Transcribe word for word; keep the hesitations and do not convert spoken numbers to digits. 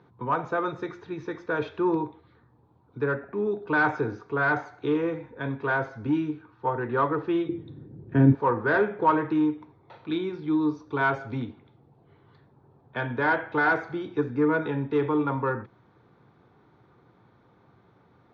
one seven six three six dash two, there are two classes, class A and class B for radiography, and for weld quality, please use class B. And that class B is given in table number